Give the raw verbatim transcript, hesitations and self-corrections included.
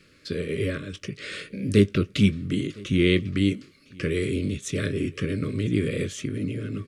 e altri, detto Tibbi, Tiebbi, tre iniziali di tre nomi diversi venivano